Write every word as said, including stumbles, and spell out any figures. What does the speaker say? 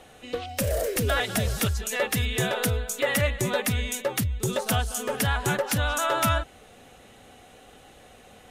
नहीं सोचने दिया के गोरी तू ससुरा